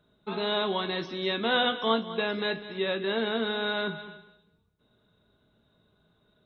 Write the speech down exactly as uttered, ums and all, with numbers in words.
ونسي ما قدمت يداه